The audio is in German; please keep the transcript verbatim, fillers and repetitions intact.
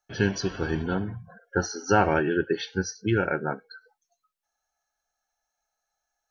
zu verhindern, dass Sarah ihr Gedächtnis wiedererlangt.